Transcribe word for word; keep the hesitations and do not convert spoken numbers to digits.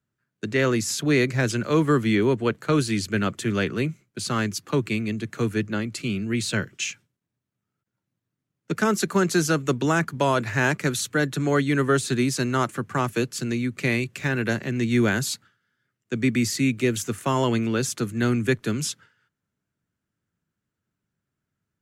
The Daily Swig has an overview of what Cozy's been up to lately, besides poking into COVID nineteen research. The consequences of the Blackbaud hack have spread to more universities and not-for-profits in the U K, Canada, and the U S. The B B C gives the following list of known victims.